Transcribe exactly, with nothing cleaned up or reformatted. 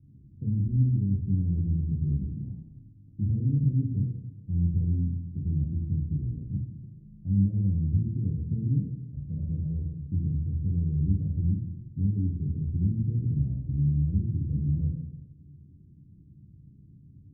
Permíteme que esto no lo tomes por ironía. Isabel de Ayuso anuncia un pequeño ajuste en su gobierno. Ha nombrado a Enrique Osorio, hasta la portavoz y consejero de Educación, nuevo vicepresidente de la Comunidad de Madrid y coordinador.